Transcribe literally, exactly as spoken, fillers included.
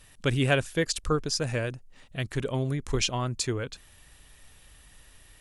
but he had a fixed purpose ahead and could only push on to it.